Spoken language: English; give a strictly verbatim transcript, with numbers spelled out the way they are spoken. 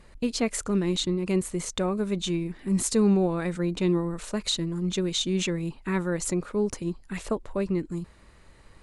Each exclamation against this dog of a Jew, and still more every general reflection on Jewish usury, avarice and cruelty, I felt poignantly.